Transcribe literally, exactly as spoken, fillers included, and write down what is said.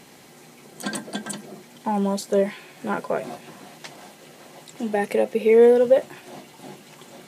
Almost there. Not quite. Back it up here a little bit.